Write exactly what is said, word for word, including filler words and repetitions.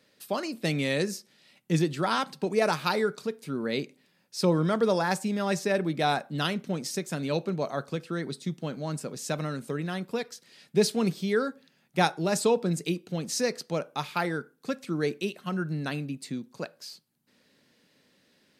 Funny thing is, is it dropped, but we had a higher click-through rate. So remember the last email I said we got nine point six on the open, but our click-through rate was two point one, so that was seven hundred thirty-nine clicks. This one here got less opens, eight point six, but a higher click-through rate, eight hundred ninety-two clicks.